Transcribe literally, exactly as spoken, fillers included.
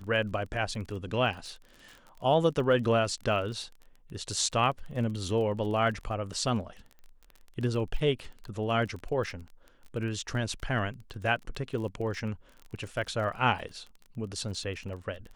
red by passing through the glass. All that the red glass does is to stop and absorb a large part of the sunlight. It is opaque to the larger portion, but it is transparent to that particular portion which affects our eyes with the sensation of red.